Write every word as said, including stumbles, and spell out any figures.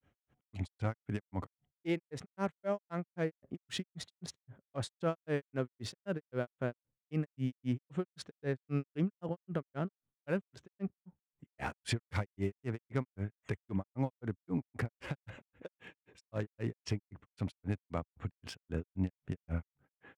Tusind tak, fordi jeg må komme. En snart fyrre år lang karriere i musikkens tjeneste, og så, øh, når vi sender det i hvert fald en af de fødselsdage sådan rimelig meget rundt om hjørnet. Hvordan føles det, tænker du? Ja, du siger karriere. Jeg ved ikke, om øh, der gik jo mange år, før det blev en karriere. Så jeg jeg tænkte ikke på det som sådan, at det var på deltaget laden. Jeg jeg